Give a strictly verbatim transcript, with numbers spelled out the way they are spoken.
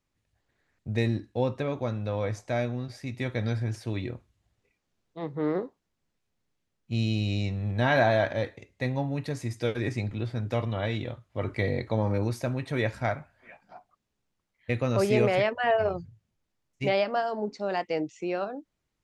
del otro cuando está en un sitio que no es el suyo. Ujú. Y nada, eh, tengo muchas historias incluso en torno a ello, porque como me gusta mucho viajar, he Oye, conocido me ha gente que... llamado, me ha Sí, llamado mucho la atención